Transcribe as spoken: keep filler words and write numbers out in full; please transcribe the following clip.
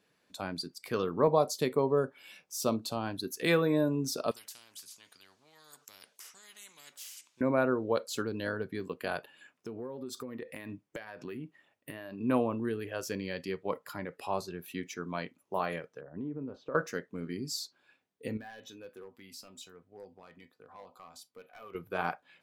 Sometimes it's killer robots take over, sometimes it's aliens, other times it's nuclear war, but pretty much no matter what sort of narrative you look at, the world is going to end badly, and no one really has any idea of what kind of positive future might lie out there. And even the Star Trek movies imagine that there will be some sort of worldwide nuclear holocaust, but out of that,